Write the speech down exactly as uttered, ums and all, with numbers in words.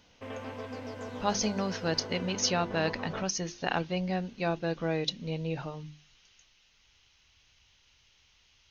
Passing northward, it meets Yarburgh and crosses the Alvingham-Yarburgh Road near Newholme.